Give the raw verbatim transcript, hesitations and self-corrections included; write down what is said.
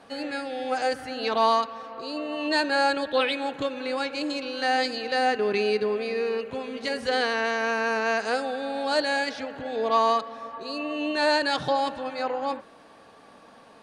وأسيرا إنما نطعمكم لوجه الله لا نريد منكم جزاء ولا شكورا إنا نخاف من رب